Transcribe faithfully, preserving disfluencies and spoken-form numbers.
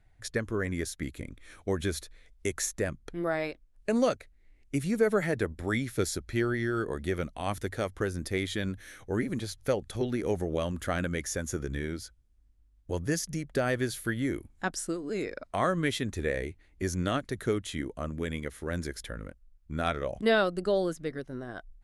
extemporaneous speaking, or just extemp. Right. And look, if you've ever had to brief a superior or give an off-the-cuff presentation, or even just felt totally overwhelmed trying to make sense of the news, well, this deep dive is for you. Absolutely. Our mission today is not to coach you on winning a forensics tournament. Not at all. No, the goal is bigger than that.